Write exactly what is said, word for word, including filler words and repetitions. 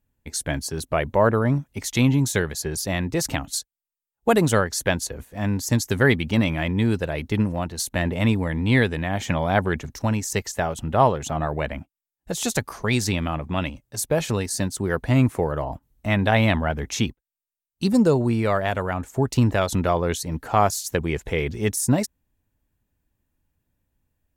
expenses by bartering, exchanging services, and discounts. Weddings are expensive, and since the very beginning I knew that I didn't want to spend anywhere near the national average of twenty-six thousand dollars on our wedding. That's just a crazy amount of money, especially since we are paying for it all, and I am rather cheap. Even though we are at around fourteen thousand dollars in costs that we have paid, it's nice